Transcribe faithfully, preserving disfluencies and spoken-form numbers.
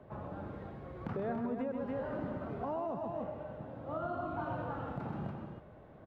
Té một tiết. Ô.